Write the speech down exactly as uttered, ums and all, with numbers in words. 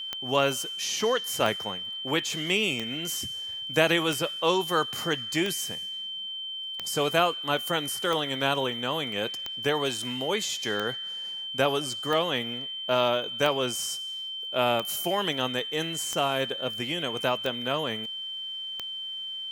was short cycling, which means that it was overproducing. So without my friends Sterling and Natalie knowing it, there was moisture that was growing, uh, that was uh, forming on the inside of the unit without them knowing.